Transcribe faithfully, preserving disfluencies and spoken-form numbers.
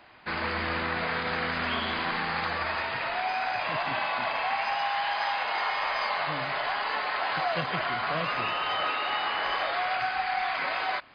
Thank you. Thank you.